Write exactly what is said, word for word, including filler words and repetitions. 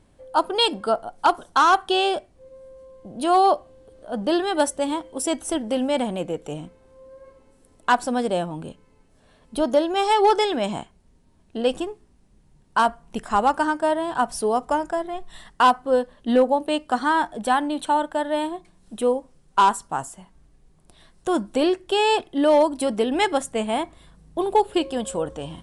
अपने अब आपके जो दिल में बसते हैं उसे सिर्फ दिल में रहने देते हैं। आप समझ रहे होंगे, जो दिल में है वो दिल में है, लेकिन आप दिखावा कहाँ कर रहे हैं, आप शो ऑफ कहाँ कर रहे हैं, आप लोगों पे कहाँ जान न्यौछावर कर रहे हैं, जो आसपास है। तो दिल के लोग जो दिल में बसते हैं उनको फिर क्यों छोड़ते हैं?